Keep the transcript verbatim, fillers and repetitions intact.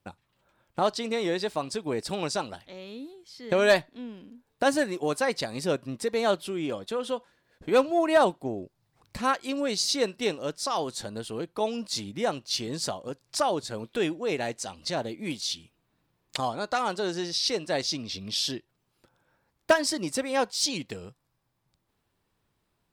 然后今天有一些纺织股也冲了上来，哎，是，对不对？嗯。但是你我再讲一次，你这边要注意哦，就是说，原物料股它因为限电而造成的所谓供给量减少，而造成对未来涨价的预期。好，那当然这个是现在性形势，但是你这边要记得，